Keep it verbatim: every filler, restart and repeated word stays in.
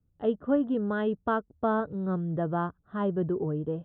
ꯑꯩꯈꯣꯏꯒꯤ ꯃꯥꯏ ꯄꯥꯛꯄ ꯉꯝꯗꯕ ꯍꯥꯏꯕꯗꯨ ꯑꯣꯏꯔꯦ꯫